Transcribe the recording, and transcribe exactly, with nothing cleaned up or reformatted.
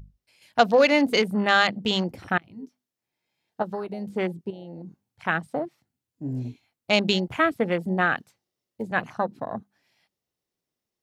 Avoidance is not being kind. Avoidance is being passive. Mm. And being passive is not is not helpful.